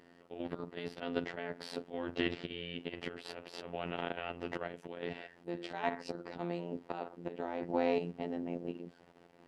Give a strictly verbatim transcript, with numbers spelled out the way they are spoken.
over based on the tracks, or did he intercept someone on the driveway? The tracks are coming up the driveway and then they leave.